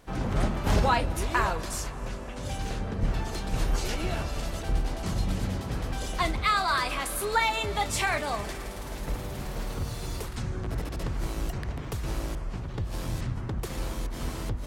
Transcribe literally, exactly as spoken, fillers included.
Wiped out. An ally has slain the turtle.